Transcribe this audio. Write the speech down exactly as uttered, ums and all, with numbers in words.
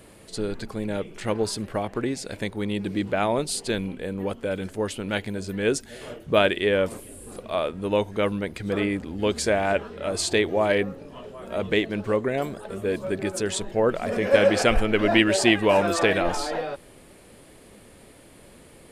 To, to clean up troublesome properties. I think we need to be balanced in, in what that enforcement mechanism is. But if uh, the local government committee looks at a statewide abatement program that, that gets their support, I think that'd be something that would be received well in the State House.